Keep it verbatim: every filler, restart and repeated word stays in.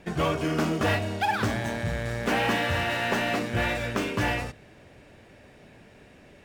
Go do that.